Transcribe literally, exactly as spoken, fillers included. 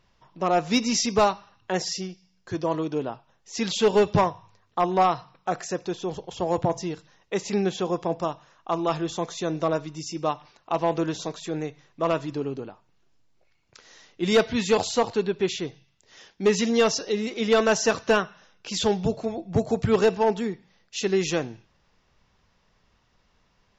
dans la vie d'ici-bas ainsi que dans l'au-delà. S'il se repent, Allah accepte son, son repentir, et s'il ne se repent pas, Allah le sanctionne dans la vie d'ici-bas avant de le sanctionner dans la vie de l'au-delà. Il y a plusieurs sortes de péchés, mais il y, a, il y en a certains qui sont beaucoup, beaucoup plus répandus chez les jeunes.